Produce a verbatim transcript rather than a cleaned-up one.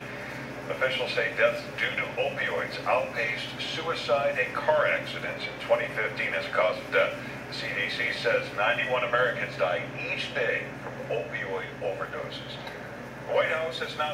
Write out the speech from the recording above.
Officials say deaths due to opioids outpaced suicide and car accidents in twenty fifteen as a cause of death. The C D C says ninety-one Americans die each day from opioid overdoses. The White House has now